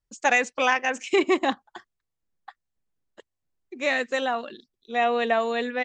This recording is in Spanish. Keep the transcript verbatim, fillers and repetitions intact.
tres placas que, que se la, la, la vuelve